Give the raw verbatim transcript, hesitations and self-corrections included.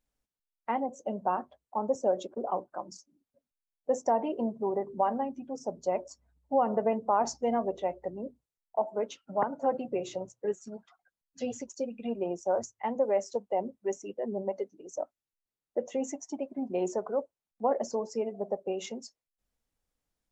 and its impact on the surgical outcomes. The study included one hundred ninety-two subjects who underwent pars plana vitrectomy, of which one hundred thirty patients received three hundred sixty degree lasers and the rest of them received a limited laser. The three hundred sixty degree laser group were associated with the patients